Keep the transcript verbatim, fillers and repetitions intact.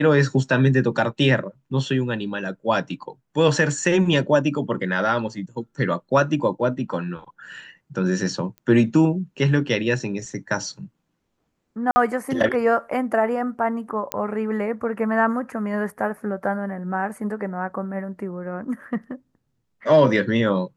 es justamente tocar tierra. No soy un animal acuático. Puedo ser semiacuático porque nadamos y todo, pero acuático, acuático no. Entonces eso. Pero ¿y tú? ¿Qué es lo que harías en ese caso? No, yo siento La- que yo entraría en pánico horrible porque me da mucho miedo estar flotando en el mar. Siento que me va a comer un tiburón. Oh, Dios mío.